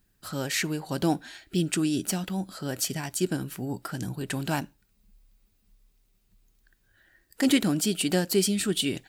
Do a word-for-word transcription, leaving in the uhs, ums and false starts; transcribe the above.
和示威活动，并注意交通和其他基本服务可能会中断。根据统计局的最新数据，